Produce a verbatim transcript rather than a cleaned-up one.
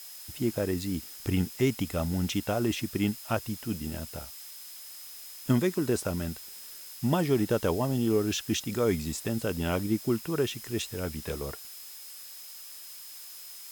fiecare zi, prin etica muncii tale și prin atitudinea ta. În Vechiul Testament, majoritatea oamenilor își câștigau existența din agricultură și creșterea vitelor.